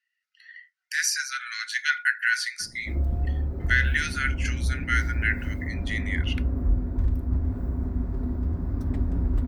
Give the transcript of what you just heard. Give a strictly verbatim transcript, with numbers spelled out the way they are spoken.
This is a logical addressing scheme. Values are chosen by the network engineer.